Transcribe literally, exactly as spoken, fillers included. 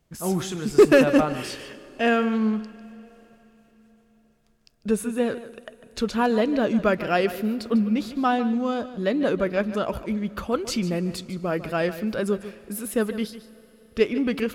Oh, stimmt, das ist ein Verband. ähm, das ist ja total länderübergreifend und nicht mal nur länderübergreifend, sondern auch irgendwie kontinentübergreifend. Also es ist ja wirklich der Inbegriff